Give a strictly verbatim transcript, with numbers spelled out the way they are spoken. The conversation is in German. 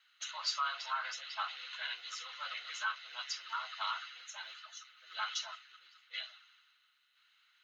Anspruchsvollen Tagesetappen können Besucher den gesamten Nationalpark mit seinen verschiedenen Landschaften durchqueren.